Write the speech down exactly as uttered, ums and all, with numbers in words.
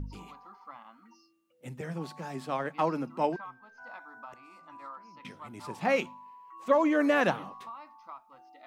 So with her friends. And there those guys are out in the boat. Chocolates to everybody, and there are six and he says, hey, throw your net out.